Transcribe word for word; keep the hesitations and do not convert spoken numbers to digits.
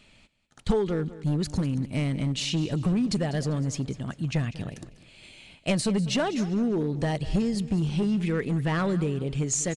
told her he was clean, and, and she agreed to that as long as he did not ejaculate. And so the judge ruled that his behavior invalidated his